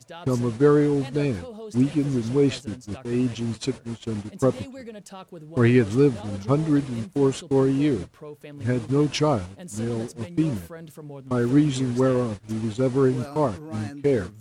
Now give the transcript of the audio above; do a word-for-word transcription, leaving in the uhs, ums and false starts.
become a very old man, weakened and wasted with age and sickness and decrepitude. For he had lived a hundred and fourscore years, and had no child, male or female, by reason whereof he was ever in part and care